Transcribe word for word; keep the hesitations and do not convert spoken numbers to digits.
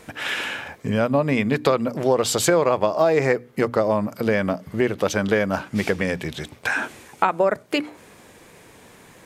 Ja no niin, nyt on vuorossa seuraava aihe, joka on Leena Virtasen. Leena, mikä mietityttää? Abortti.